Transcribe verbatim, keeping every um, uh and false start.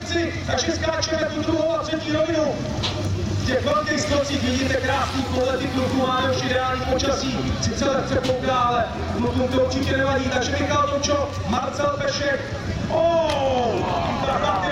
Takže skáčeme tu druhou a třetí rovinu. V těch velkých skrocích vidíte krásný polety kluků, máme už ideální počasí, sice lehce fouká, ale klukům to určitě nevadí. Takže Michal Točo, Marcel Pešek. Oh,